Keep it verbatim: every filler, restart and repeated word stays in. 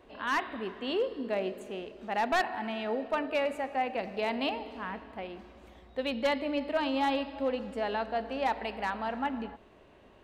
आठ वीती गई है। बराबर। अने एवुं पण कही शकाय कि अगियार ने आठ थई। तो विद्यार्थी मित्रों, अहींया एक थोड़ी झलक हती आपणे ग्रामर में